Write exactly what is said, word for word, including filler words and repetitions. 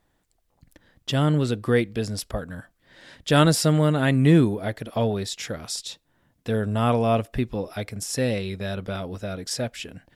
John was a great business partner. John is someone I knew I could always trust. There are not a lot of people I can say that about without exception.